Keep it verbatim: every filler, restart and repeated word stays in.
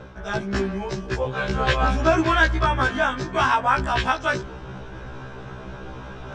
Azuberi bona tiba Maria mtu habaka patwa